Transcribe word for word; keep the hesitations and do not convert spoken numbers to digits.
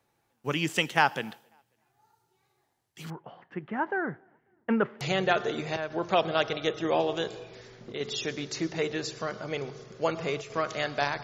What do you think happened? They were all together. And the handout that you have, we're probably not going to get through all of it. It should be two pages front, I mean, one page front and back.